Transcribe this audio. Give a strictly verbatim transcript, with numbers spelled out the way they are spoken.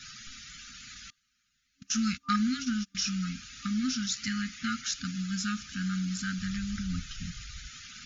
Джой, а можешь, Джой, а можешь сделать так, чтобы вы завтра нам не задали уроки?